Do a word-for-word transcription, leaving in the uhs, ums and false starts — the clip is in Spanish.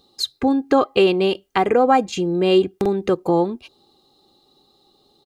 punto n arroba gmail punto com